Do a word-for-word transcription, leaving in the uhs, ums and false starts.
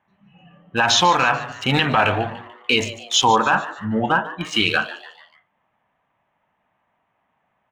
La zorra, sin embargo, es sorda, muda y ciega.